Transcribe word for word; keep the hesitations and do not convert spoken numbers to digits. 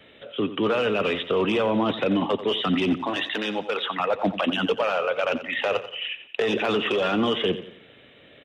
estructura de la registraduría vamos a estar nosotros también con este mismo personal acompañando para garantizar el, a los ciudadanos eh,